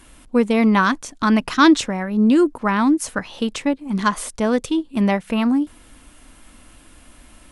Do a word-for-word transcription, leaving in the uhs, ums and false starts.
Were there not, on the contrary, new grounds for hatred and hostility in their family?